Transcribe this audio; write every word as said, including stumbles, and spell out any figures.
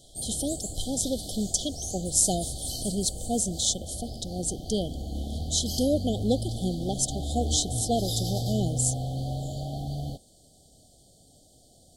She felt a positive contempt for herself that his presence should affect her as it did. She dared not look at him lest her heart should flutter to her eyes.